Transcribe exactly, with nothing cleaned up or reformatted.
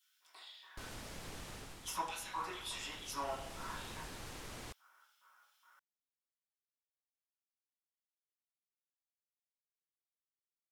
Ils sont passés à côté du sujet, ils ont...